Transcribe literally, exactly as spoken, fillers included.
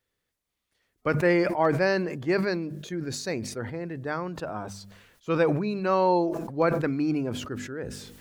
But they are then given to the saints. They're handed down to us so that we know what the meaning of Scripture is.